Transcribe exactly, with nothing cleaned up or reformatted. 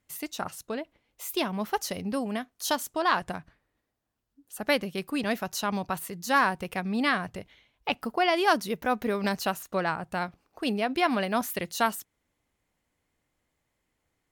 queste ciaspole stiamo facendo una ciaspolata. Sapete che qui noi facciamo passeggiate, camminate. Ecco, quella di oggi è proprio una ciaspolata. Quindi abbiamo le nostre ciaspole